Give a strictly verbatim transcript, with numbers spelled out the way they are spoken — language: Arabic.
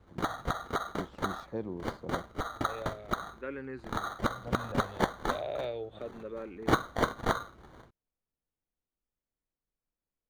مش مش حلو الصراحة. هي ده اللي نزل ده اللي بقى، وخدنا بقى الايه